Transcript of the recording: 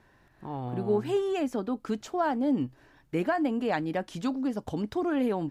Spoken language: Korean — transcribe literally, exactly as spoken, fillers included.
어. 그리고 회의에서도 그 초안은 내가 낸 게 아니라 기조국에서 검토를 해온